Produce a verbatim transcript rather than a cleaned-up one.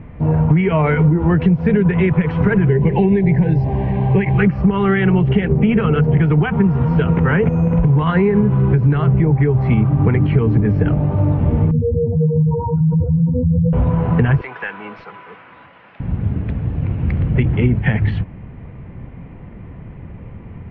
We are, we're considered the apex predator, but only because, like, like smaller animals can't feed on us because of weapons and stuff, right? The lion does not feel guilty when it kills a gazelle. And I think that means something. The apex